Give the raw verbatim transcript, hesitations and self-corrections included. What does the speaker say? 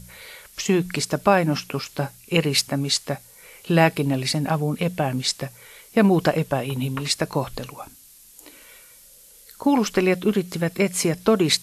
psyykkistä painostusta, eristämistä, lääkinnällisen avun epäämistä ja muuta epäinhimillistä kohtelua. Kuulustelijat yrittivät etsiä todisteita